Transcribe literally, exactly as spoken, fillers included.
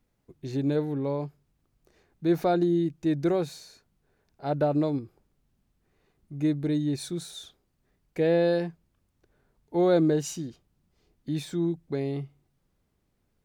Zinefu befali tedros adanom gebreyesus ke O M S isu kphen